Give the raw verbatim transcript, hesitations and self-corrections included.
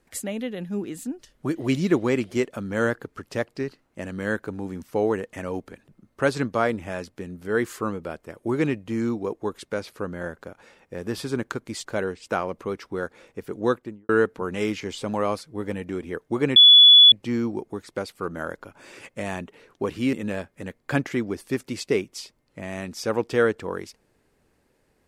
vaccinated and who isn't? We, we need a way to get America protected and America moving forward and open. President Biden has been very firm about that. We're going to do what works best for America. Uh, this isn't a cookie-cutter style approach where if it worked in Europe or in Asia or somewhere else, we're going to do it here. We're going to do what works best for America. And what he, in a in a country with fifty states and several territories,